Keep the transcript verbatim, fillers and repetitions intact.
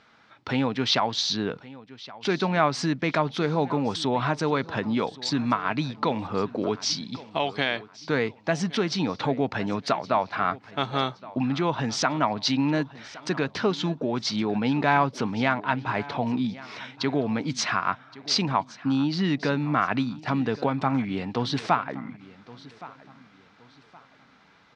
朋友就消失了。最重要的是，被告最后跟我说，他这位朋友是马利共和国籍。OK， 对，但是最近有透过朋友找到他， uh-huh. 我们就很伤脑筋。那这个特殊国籍，我们应该要怎么样安排通译？结果我们一查，幸好尼日跟马利他们的官方语言都是法语。